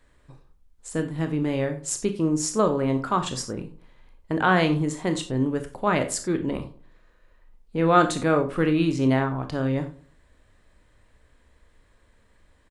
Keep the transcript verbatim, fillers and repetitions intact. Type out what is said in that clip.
said the heavy mayor, speaking slowly and cautiously, and eyeing his henchman with quiet scrutiny. "You want to go pretty easy now, I tell you."